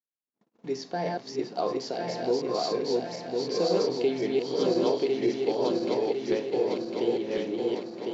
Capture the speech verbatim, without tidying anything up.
Despite these outside both servers occasionally cannot be reported or